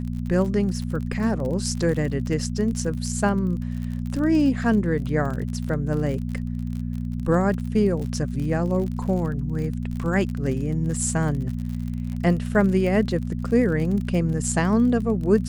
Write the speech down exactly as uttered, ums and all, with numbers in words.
Buildings for cattle stood at a distance of some three hundred yards from the lake. Broad fields of yellow corn waved brightly in the sun, and from the edge of the clearing came the sound of a wood